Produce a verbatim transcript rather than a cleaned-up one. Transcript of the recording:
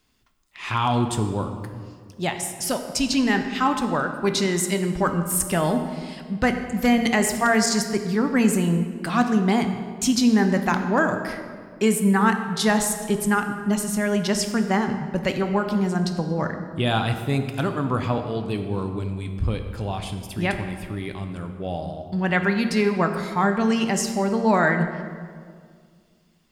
how to work. Yes. So teaching them how to work, which is an important skill. But then as far as just that you're raising godly men, teaching them that that work is not just, it's not necessarily just for them, but that you're working as unto the Lord. Yeah, I think, I don't remember how old they were when we put Colossians three twenty-three yep. on their wall. Whatever you do, work heartily as for the Lord.